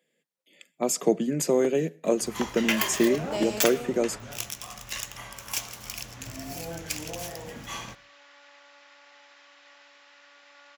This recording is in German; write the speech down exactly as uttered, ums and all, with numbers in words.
Ascorbinsäure, also Vitamin C, wird häufig als